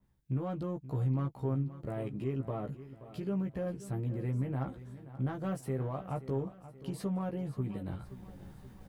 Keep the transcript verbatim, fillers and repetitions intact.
ᱱᱚᱣᱟ ᱫᱚ ᱠᱳᱦᱤᱢᱟ ᱠᱷᱚᱱ ᱯᱨᱟᱭ ᱜᱮᱞ ᱵᱟᱨ ᱠᱤᱞᱳᱢᱤᱴᱟᱨ ᱥᱟᱸᱜᱤᱧ ᱨᱮ ᱢᱮᱱᱟᱜ ᱱᱟᱜᱟ ᱥᱮᱨᱣᱟ ᱟᱛᱳ ᱠᱤᱥᱟᱢᱟ ᱨᱮ ᱦᱩᱭ ᱞᱮᱱᱟ ᱾